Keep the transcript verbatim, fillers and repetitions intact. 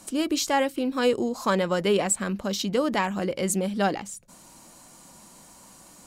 اصلی بیشتر فیلم‌های او خانواده‌ای از هم پاشیده و در حال اضمحلال است.